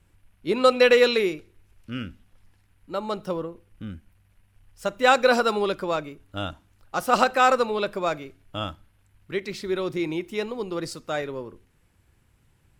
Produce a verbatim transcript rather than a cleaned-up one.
ಇನ್ನೊಂದೆಡೆಯಲ್ಲಿ ನಮ್ಮಂಥವರು ಸತ್ಯಾಗ್ರಹದ ಮೂಲಕವಾಗಿ, ಅಸಹಕಾರದ ಮೂಲಕವಾಗಿ ಬ್ರಿಟಿಷ್ ವಿರೋಧಿ ನೀತಿಯನ್ನು ಮುಂದುವರಿಸುತ್ತಾ ಇರುವವರು.